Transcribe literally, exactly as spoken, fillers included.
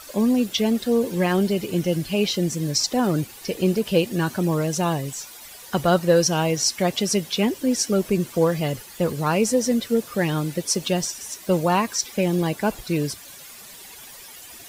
only gentle, rounded indentations in the stone to indicate Nakamura's eyes. Above those eyes stretches a gently sloping forehead that rises into a crown that suggests the waxed fan-like updos